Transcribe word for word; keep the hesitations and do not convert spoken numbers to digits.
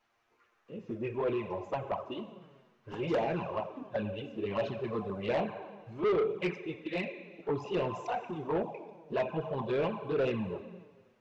Et c'est dévoilé en cinq parties. Ryan, Andy, c'est les Graphite Table de Ryan, veut expliquer aussi en cinq niveaux la profondeur de la M deux.